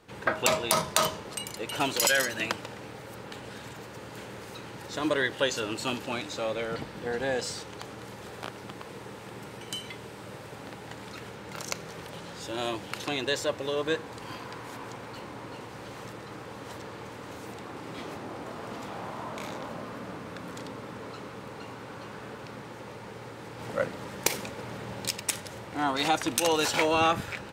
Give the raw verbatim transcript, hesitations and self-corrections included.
completely. It comes with everything. Somebody replaced it at some point, so there, there it is. So clean this up a little bit. Ready. All right, we have to blow this hole off.